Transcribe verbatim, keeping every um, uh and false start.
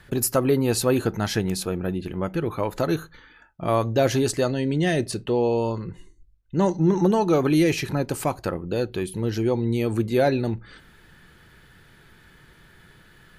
представление своих отношений с своим родителем, во-первых. А во-вторых, даже если оно и меняется, то ну, много влияющих на это факторов. Да? То есть мы живем не в идеальном